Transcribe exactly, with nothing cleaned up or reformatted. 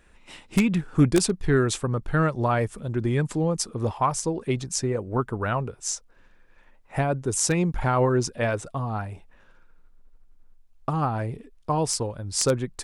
He who disappears from apparent life under the influence of the hostile agency at work around us had the same powers as I. I also am subject